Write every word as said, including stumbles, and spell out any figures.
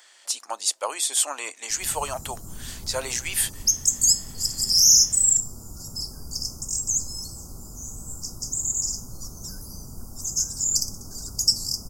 pratiquement disparu, ce sont les, les juifs orientaux. C'est-à-dire les juifs